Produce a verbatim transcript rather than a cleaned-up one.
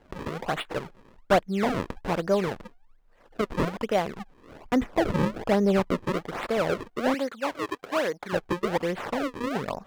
question, but no Patagonia. He paused again, and Holmes, standing at the foot of the stairs, wondered what had occurred to make the visitors so real.